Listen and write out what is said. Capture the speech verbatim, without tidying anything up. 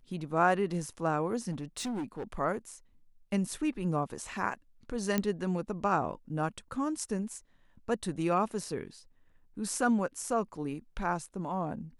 He divided his flowers into two equal parts, and sweeping off his hat, presented them with a bow, not to Constance, but to the officers, who somewhat sulkily passed them on.